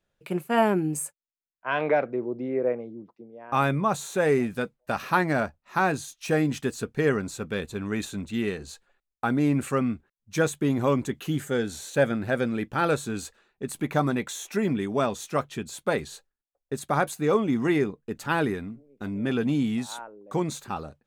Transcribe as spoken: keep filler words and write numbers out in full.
Confirms. Hangar, devo dire, negli ultimi anni. I must say that the hangar has changed its appearance a bit in recent years. I mean, from just being home to Kiefer's seven heavenly palaces, it's become an extremely well-structured space. It's perhaps the only real Italian and Milanese Kunsthalle